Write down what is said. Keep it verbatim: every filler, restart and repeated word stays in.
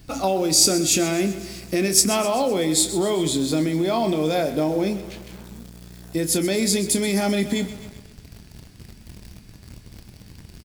always sunshine, and it's not always roses. I mean, we all know that, don't we? It's amazing to me how many people